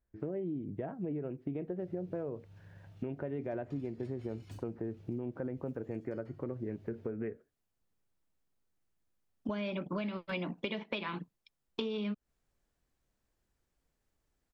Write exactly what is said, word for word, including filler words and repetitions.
eso y ya, me dijeron siguiente sesión, pero nunca llegué a la siguiente sesión, entonces nunca le encontré sentido a la psicología después de eso. Bueno, bueno, bueno, pero espera. Eh,